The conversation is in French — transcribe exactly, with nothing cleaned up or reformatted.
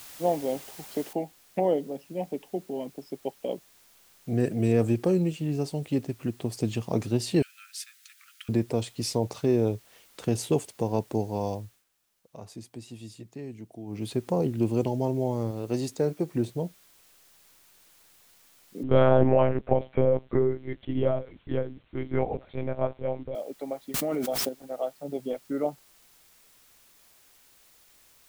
Non, bah, je trouve que c'est trop. Ouais, bah, six ans, c'est trop pour un P C portable. Mais, mais il n'y avait pas une utilisation qui était plutôt, c'est-à-dire agressive. C'était plutôt des tâches qui sont très, euh, très soft par rapport à, à ses spécificités. Du coup, je sais pas, il devrait normalement euh, résister un peu plus, non? Ben, moi, je pense euh, que qu'il y a, qu'il y a plusieurs autres générations. Bah, automatiquement, les anciennes générations deviennent plus lentes.